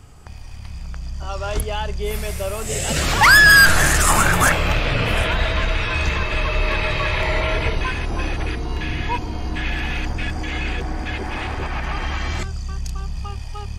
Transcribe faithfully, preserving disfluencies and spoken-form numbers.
हाँ भाई यार गेम में दरो नहीं।